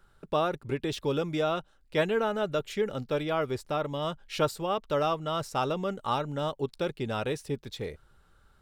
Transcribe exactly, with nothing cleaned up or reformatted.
Park British Columbia, કેનેડાના દક્ષિણ અંતરિયાળ વિસ્તારમાં શસ્વાપ તળાવના સાલમન આર્મના ઉત્તર કિનારે સ્થિત છે.